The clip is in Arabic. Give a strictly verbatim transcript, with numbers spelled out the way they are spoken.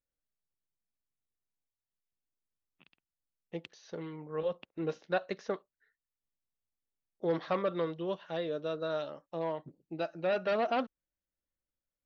اكس مرات، بس لا اكس. ومحمد ممدوح، ايوه ده ده اه ده ده ده بقى